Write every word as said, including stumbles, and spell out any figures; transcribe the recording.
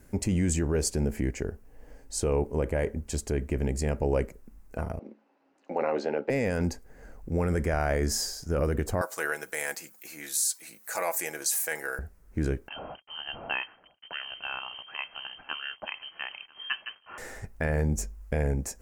to use your wrist in the future. So like I, just to give an example, like um, when I was in a band, one of the guys, the other guitar player in the band, he he's he cut off the end of his finger. He was like, and and